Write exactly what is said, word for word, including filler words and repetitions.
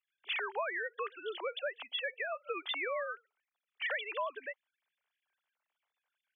Here's why you're both of those websites you check out, O T R. Training on demand.